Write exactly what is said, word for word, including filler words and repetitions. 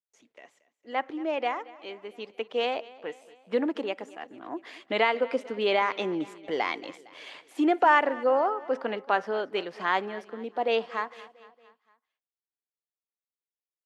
La primera es decirte que, pues, yo no me quería casar, ¿no? No era algo que estuviera en mis planes. Sin embargo, pues con el paso de los años con mi pareja,